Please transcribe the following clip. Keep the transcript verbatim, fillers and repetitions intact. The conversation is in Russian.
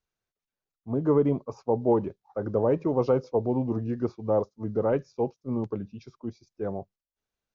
Мы говорим о свободе, так давайте уважать свободу других государств выбирать собственную политическую систему.